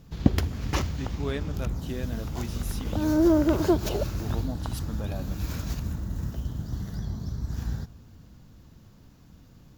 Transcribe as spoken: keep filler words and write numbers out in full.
Les poèmes appartiennent à la poésie civile, au romantisme ballade.